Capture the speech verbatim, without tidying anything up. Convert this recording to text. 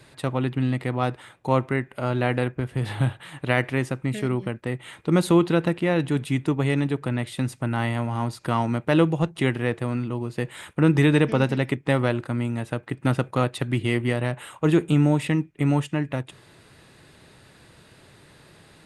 अच्छा कॉलेज मिलने के बाद कॉर्पोरेट लैडर पे फिर रैट रेस अपनी शुरू हम्म। करते। तो मैं सोच रहा था कि यार जो जीतू भैया ने जो कनेक्शंस बनाए हैं वहाँ उस गांव में, पहले वो बहुत चिढ़ रहे थे उन लोगों से, बट उन्हें धीरे धीरे पता चला हम्म। कितने वेलकमिंग है सब, कितना सबका अच्छा बिहेवियर है, और जो इमोशन इमोशनल टच